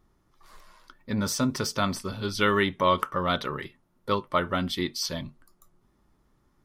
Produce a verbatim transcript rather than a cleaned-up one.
In the centre stands the Huzuri Bagh Baradari, built by Ranjit Singh.